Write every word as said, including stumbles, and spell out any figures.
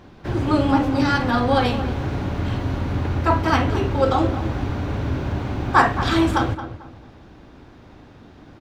มึงมันยากนะเว้ยกับการที่กูต้องตัดไพ่สัง